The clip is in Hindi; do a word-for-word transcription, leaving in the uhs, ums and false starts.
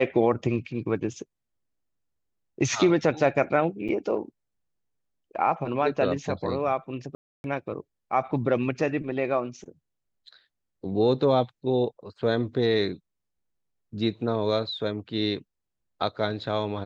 एक ओवर थिंकिंग की वजह से। इसकी हाँ मैं चर्चा तो कर रहा हूँ कि ये तो आप ये हनुमान तो चालीसा आपने सही पढ़ो, कहा। आप उनसे प्रार्थना करो, आपको ब्रह्मचर्य मिलेगा उनसे। वो तो आपको स्वयं पे जीतना होगा, स्वयं की आकांक्षाओं